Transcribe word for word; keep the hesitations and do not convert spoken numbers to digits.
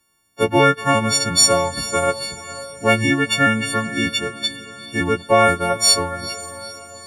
The boy promised himself that when he returned from Egypt, he would buy that sword.